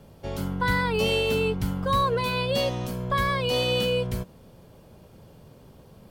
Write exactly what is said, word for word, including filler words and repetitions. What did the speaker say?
ぱい米いっぱい